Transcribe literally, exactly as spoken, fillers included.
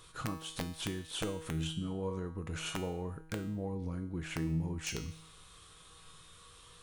Constancy itself is no other but a slower and more languishing motion.